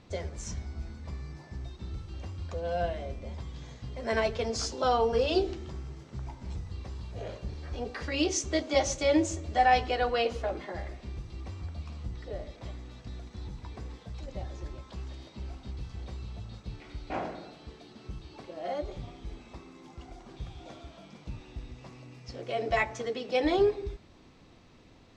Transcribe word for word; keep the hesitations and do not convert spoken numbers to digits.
distance. Good. And then I can slowly increase the distance that I get away from her. Good. Good. So again, back to the beginning.